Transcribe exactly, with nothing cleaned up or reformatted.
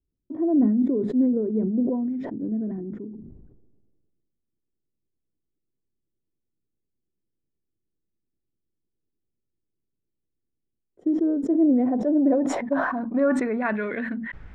他的男主是那个演《暮光之城》的那个男主。其实这个里面还真的没有几个韩，没有几个亚洲人。